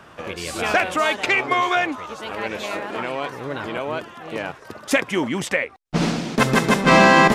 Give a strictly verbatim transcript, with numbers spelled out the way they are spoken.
That's right, keep moving! I'm gonna, you know what? You know what? Yeah. Except you, you stay.